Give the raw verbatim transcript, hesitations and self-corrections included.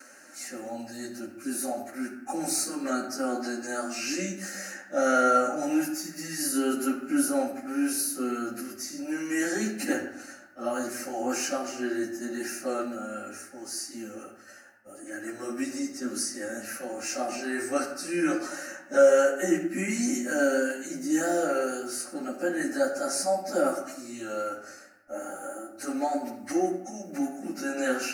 qui on est de plus en plus consommateurs d'énergie. Euh, on utilise de plus en plus euh, d'outils numériques. Alors il faut recharger les téléphones, euh, il faut aussi, euh, il y a les mobilités aussi, hein, il faut recharger les voitures. Euh, et puis euh, il y a euh, ce qu'on appelle les data centers qui euh, euh, demandent beaucoup, beaucoup d'énergie.